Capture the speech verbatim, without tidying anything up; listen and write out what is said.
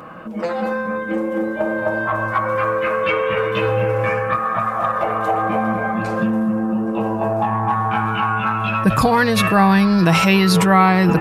The corn is growing, the hay is dry, the